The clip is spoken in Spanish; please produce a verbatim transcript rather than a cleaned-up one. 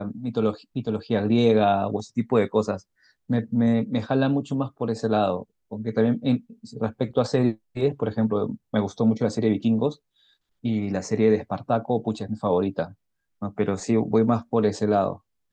mitología, mitología griega o ese tipo de cosas. Me, me, me jala mucho más por ese lado. Aunque también en- respecto a series, por ejemplo, me gustó mucho la serie Vikingos y la serie de Espartaco, pucha, es mi favorita, ¿no? Pero sí, voy más por ese lado.